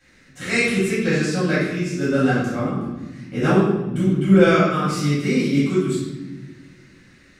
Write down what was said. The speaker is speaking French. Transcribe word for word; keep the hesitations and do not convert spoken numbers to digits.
Très critique de la gestion de la crise de Donald Trump. Et donc, d'où leur anxiété. Il écoute aussi